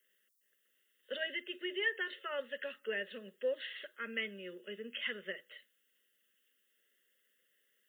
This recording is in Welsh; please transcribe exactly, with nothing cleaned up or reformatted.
Roedd y digwyddiad ar ffordd y gogledd rhwng bws a menyw oedd yn cerdded.